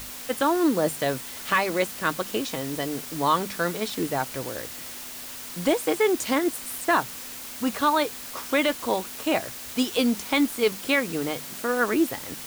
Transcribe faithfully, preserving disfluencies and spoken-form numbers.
its own list of high-risk complications and long-term issues afterward. This is intense stuff. We call it critical care, the intensive care unit, for a reason.